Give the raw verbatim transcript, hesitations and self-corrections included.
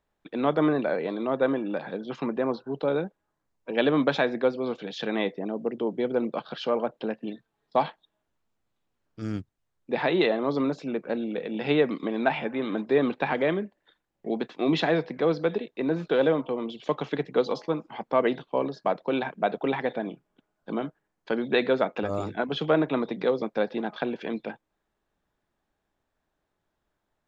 النوع ده من ال- يعني النوع ده من الظروف الماديه مظبوطه ده غالبا مبقاش عايز يتجوز برضه في العشرينات، يعني هو برضه بيفضل متاخر شويه لغايه ثلاثين. صح. امم. دي حقيقه، يعني معظم الناس اللي بقى اللي هي من الناحيه دي ماديا مرتاحه جامد وبت... ومش عايزه تتجوز بدري، الناس دي غالبا بتبقى مش بتفكر في فكره الجواز اصلا، وحطها بعيد خالص بعد كل بعد كل حاجه تانية. تمام. فبيبدا يتجوز على ال ثلاثين. اه. انا بشوف بقى انك لما تتجوز على ال ثلاثين هتخلف امتى؟